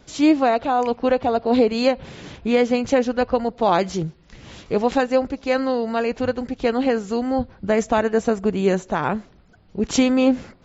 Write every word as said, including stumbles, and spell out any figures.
É aquela loucura, aquela correria, e a gente ajuda como pode. Eu vou fazer um pequeno, uma leitura de um pequeno resumo da história dessas gurias, tá? O time